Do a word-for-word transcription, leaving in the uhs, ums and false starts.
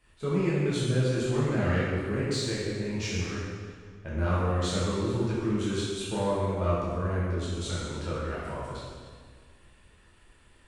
So me and Miss Mezes were married with great state and ancientry, and now there are several little De Cruzes sprawling about the verandas of the Central Telegraph Office.